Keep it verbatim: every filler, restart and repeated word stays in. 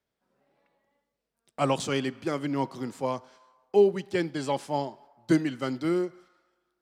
Alors soyez les bienvenus encore une fois au week-end des enfants deux mille vingt-deux.